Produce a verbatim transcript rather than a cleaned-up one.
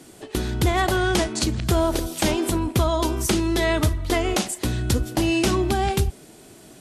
Never let you go. Trains and boats and aeroplanes took me